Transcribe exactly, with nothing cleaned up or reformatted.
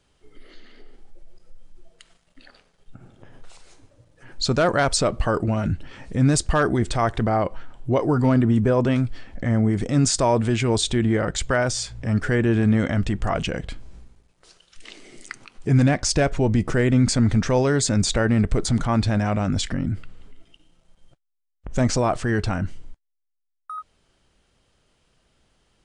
So that wraps up part one. In this part, we've talked about what we're going to be building, and we've installed Visual Studio Express and created a new empty project. In the next step, we'll be creating some controllers and starting to put some content out on the screen. Thanks a lot for your time.